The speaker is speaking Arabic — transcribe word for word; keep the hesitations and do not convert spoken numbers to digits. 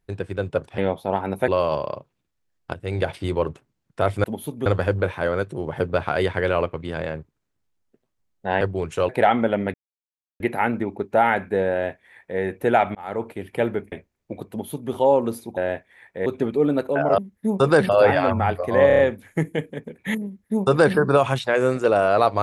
انت في ده انت بتحب ايوه بصراحه انا فاكر. الله، هتنجح فيه برضه. انت عارف ان كنت مبسوط انا بك. بحب الحيوانات وبحب اي حاجه ليها علاقه بيها يعني. أيوة. بحبه ان شاء الله. فاكر يا عم لما جيت عندي وكنت قاعد آه، آه، تلعب مع روكي الكلب بتاعي، وكنت مبسوط بيه خالص، وكنت آه، آه، كنت بتقول انك اول مره تصدق تشوف اه يا تتعامل مع عم اه. الكلاب. تصدق الفيلم ده وحشني، عايز انزل العب